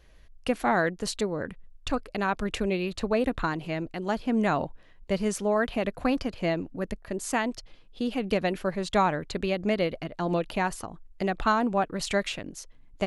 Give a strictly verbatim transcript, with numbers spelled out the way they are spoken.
Giffard, the steward, took an opportunity to wait upon him and let him know that his lord had acquainted him with the consent he had given for his daughter to be admitted at Elmwood Castle, and upon what restrictions,